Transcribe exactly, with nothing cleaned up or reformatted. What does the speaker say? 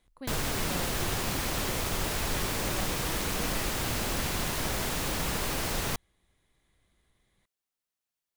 Quincy.